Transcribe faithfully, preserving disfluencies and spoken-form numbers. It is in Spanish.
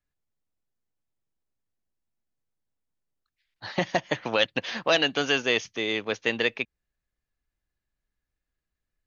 Bueno, bueno, entonces, este, pues tendré que